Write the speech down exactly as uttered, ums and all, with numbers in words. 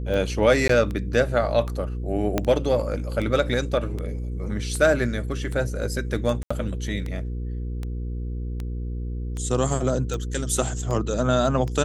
آه، شويه بتدافع اكتر، و- وبرضه خلي بالك الانتر مش سهل ان يخش فيها س- ست جوان في اخر ماتشين يعني. الصراحه لا، انت بتتكلم صح في الحوار ده. انا انا مقتنع